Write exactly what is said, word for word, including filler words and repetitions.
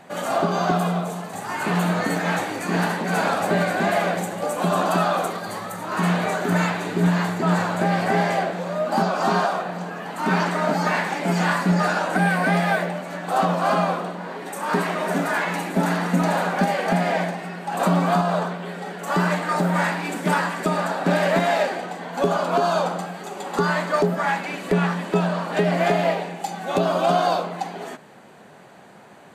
Hydrofracking's got to go. Hey, hey. Whoa, whoa.